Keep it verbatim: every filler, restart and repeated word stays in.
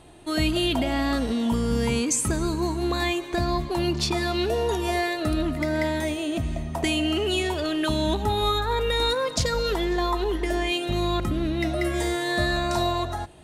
Ôi đang mười sâu mái tóc chấm ngang vai, tình như nụ hoa nở trong lòng đời ngọt ngào.